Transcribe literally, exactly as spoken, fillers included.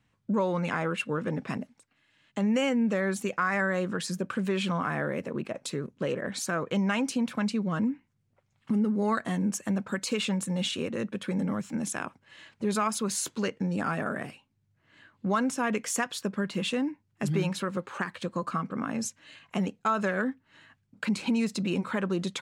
role in the Irish War of Independence. And then there's the I R A versus the provisional I R A that we get to later. So in nineteen twenty-one, when the war ends and the partition's initiated between the North and the South, there's also a split in the I R A. One side accepts the partition as mm-hmm. being sort of a practical compromise, and the other continues to be incredibly determined